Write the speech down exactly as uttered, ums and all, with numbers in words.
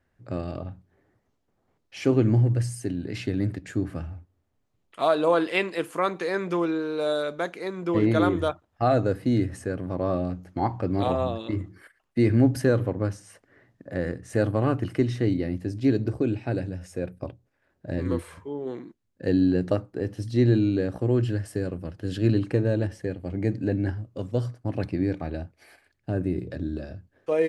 آه الشغل ما هو بس الاشياء اللي انت تشوفها. اه، اللي هو الان الفرونت اند والباك اند والكلام ايه، ده. هذا فيه سيرفرات معقد مرة، هذا اه. فيه فيه مو بسيرفر بس، آه سيرفرات لكل شيء، يعني تسجيل الدخول لحاله له سيرفر، ال- مفهوم. التط- تسجيل الخروج له سيرفر، تشغيل الكذا له سيرفر، قد لأنه الضغط مرة كبير على هذه ال- طيب